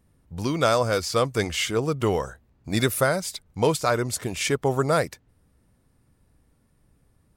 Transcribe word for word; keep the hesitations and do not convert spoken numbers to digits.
Blue Nile has something she'll adore. Need it fast? Most items can ship overnight.